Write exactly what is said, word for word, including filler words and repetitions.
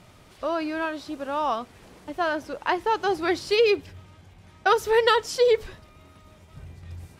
Oh, you're not a sheep at all. I thought those, I thought those were sheep. Those were not sheep.